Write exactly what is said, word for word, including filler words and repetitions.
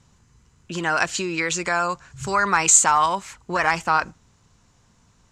you know, a few years ago for myself what I thought